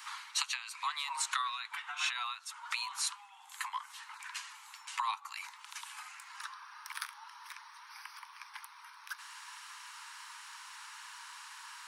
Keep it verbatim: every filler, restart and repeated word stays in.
such as onions, garlic, shallots, beets, come on, broccoli.